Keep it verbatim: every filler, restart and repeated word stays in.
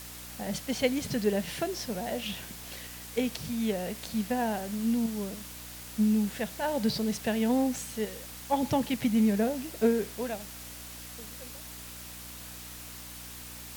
euh, spécialiste de la faune sauvage et qui, euh, qui va nous, nous faire part de son expérience en tant qu'épidémiologue. Euh, oh là.